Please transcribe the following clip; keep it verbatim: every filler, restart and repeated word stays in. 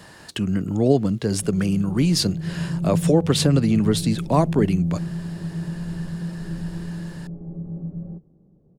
student enrollment as the main reason. Uh, four percent of the university's operating budget